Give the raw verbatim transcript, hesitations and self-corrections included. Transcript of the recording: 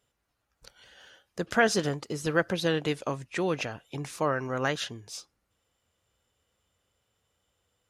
The President is the representative of Georgia in foreign relations.